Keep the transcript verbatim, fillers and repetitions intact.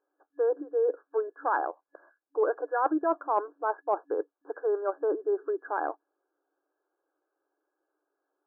thirty-day free trial. Go to kajabi.com slash bossbabe to claim your thirty-day free trial.